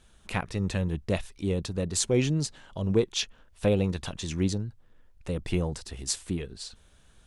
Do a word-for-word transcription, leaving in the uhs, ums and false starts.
Captain turned a deaf ear to their dissuasions, on which, failing to touch his reason, they appealed to his fears.